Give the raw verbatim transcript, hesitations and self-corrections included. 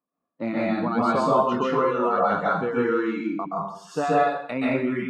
And when I saw the trailer, I got very upset, angry,